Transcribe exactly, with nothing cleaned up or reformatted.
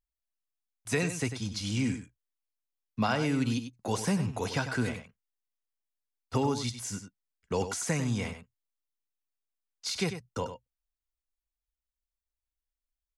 全席自由。前売りごせんごひゃくえん。当日ろくせんえん。チケット